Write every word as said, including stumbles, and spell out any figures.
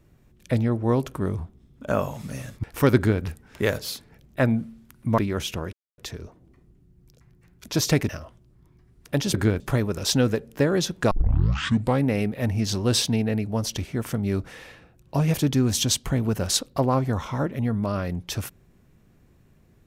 And your world grew. Oh, man. For the good. Yes. And Marty, your story too. Just take it now. And just good, pray with us. Know that there is a God who by name, and he's listening and he wants to hear from you. All you have to do is just pray with us. Allow your heart and your mind to